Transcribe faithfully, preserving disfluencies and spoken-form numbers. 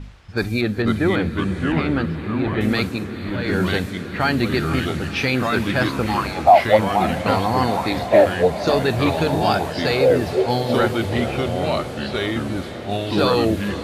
that he had been that doing, he had been doing payments that he had been making players and trying to get people to change their testimony about what was going on with these kids so that he could what? Save his own reputation. So that he could what? Save his own reputation.